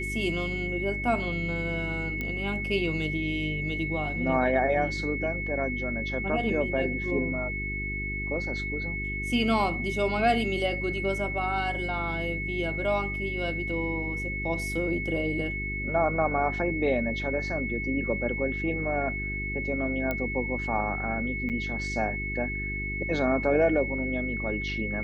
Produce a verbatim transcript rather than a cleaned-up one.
Sì, non in realtà non neanche io me li me li guardo, me No, li hai hai assolutamente ragione, cioè magari proprio mi per il leggo film cosa scusa? sì, no, dicevo magari mi leggo di cosa parla e via, però anche io evito, se posso, i trailer. No, no, ma fai bene, cioè ad esempio ti dico per quel film che ti ho nominato poco fa, Amici diciassette, io sono andato a vederlo con un mio amico al cinema.